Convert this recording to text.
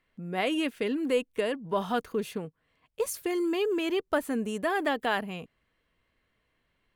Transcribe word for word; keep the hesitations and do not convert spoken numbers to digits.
میں یہ فلم دیکھ کر بہت خوش ہوں۔ اس فلم میں میرے پسندیدہ اداکار ہیں۔